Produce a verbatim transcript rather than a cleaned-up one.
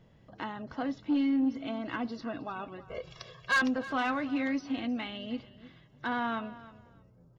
um, clothespins, and I just went wild with it. Um, the flower here is handmade. Um,